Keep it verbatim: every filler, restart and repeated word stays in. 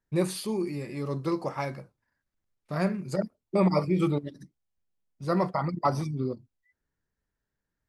نفسه ي- يرد لكم حاجه. فاهم؟ زي ما بتعملوا مع زيزو دلوقتي. زي ما بتعملوا مع زيزو دلوقتي.